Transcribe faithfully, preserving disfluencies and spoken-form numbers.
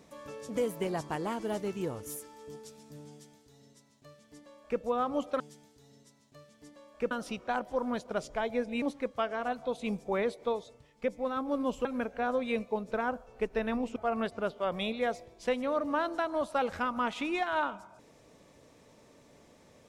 Desde la palabra de Dios. Que podamos que transitar por nuestras calles, tenemos que pagar altos impuestos, que podamos nosotros al mercado y encontrar que tenemos para nuestras familias. Señor, mándanos al Hamashiach.